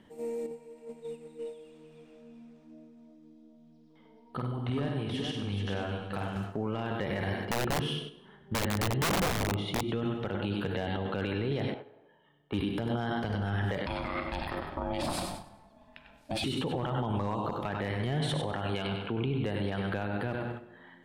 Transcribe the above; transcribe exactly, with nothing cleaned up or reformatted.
Kemudian Yesus meninggalkan pula daerah Tirus dan menyuruh Sidon pergi ke Danau Galilea di tengah-tengah daerah. Di situ orang membawa kepadanya seorang yang tuli dan yang gagap,